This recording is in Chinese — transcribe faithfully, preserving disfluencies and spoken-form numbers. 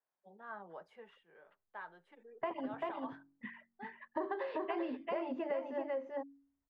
哦，那我确实打的确实但比较少。你但你但你但你现在是